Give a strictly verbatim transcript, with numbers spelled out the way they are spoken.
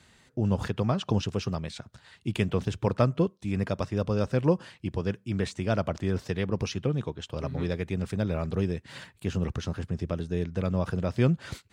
un objeto más como si fuese una mesa y que entonces por tanto tiene capacidad de poder hacerlo y poder investigar a partir del cerebro positrónico, que es toda la uh-huh. movida que tiene al final el androide, que es uno de los personajes principales de, de la nueva generación,